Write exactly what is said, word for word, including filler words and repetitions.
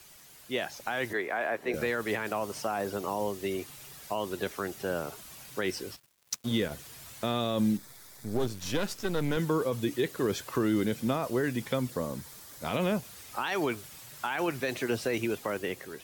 Yes, I agree. I, I think yeah. they are behind all the size and all of the all of the different uh, races. Yeah. Um, was Justin a member of the Icarus crew? And if not, where did he come from? I don't know. I would I would venture to say he was part of the Icarus